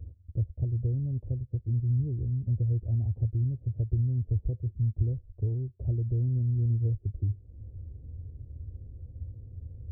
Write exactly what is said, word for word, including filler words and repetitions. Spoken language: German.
Das Caledonian College of Engineering unterhält eine akademische Verbindung zur schottischen Glasgow Caledonian University.